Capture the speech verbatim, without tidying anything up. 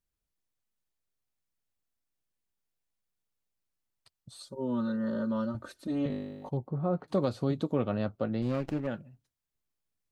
そうだね。まあなんか普通に告白とかそういうところかな。やっぱ恋愛系だよね。